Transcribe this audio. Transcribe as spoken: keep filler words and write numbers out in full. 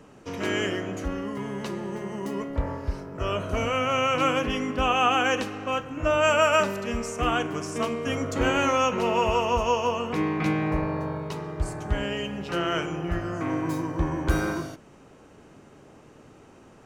came true. The hurting died, but left inside was something terrible, strange and new.